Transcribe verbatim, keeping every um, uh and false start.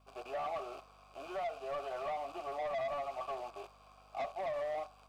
தெரியாமல் இந்திராதி தேவதை எல்லாம் வந்து பெருமாள் ஆராதனை மட்டும் உண்டு. அப்போ